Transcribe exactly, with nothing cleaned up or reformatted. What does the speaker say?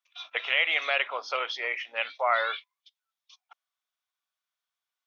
The Canadian Medical Association then fired